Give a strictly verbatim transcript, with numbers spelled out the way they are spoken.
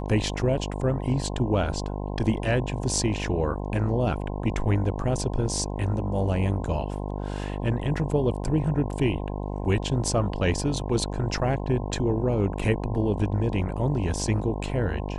They stretched from east to west to the edge of the seashore and left between the precipice and the Malayan Gulf, an interval of three hundred feet, which in some places was contracted to a road capable of admitting only a single carriage.